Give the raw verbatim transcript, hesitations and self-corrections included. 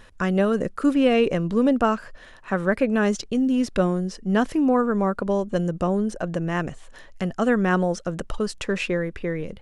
I know that Cuvier and Blumenbach have recognized in these bones nothing more remarkable than the bones of the mammoth and other mammals of the post-tertiary period.